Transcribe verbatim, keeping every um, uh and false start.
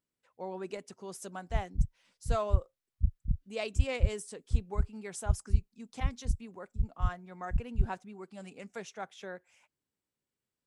or when we get to close to month end. So the idea is to keep working yourselves, because you, you can't just be working on your marketing. You have to be working on the infrastructure